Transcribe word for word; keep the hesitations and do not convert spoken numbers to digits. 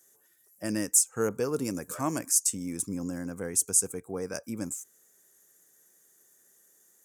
And it's her ability in the right. comics to use Mjolnir in a very specific way that even th-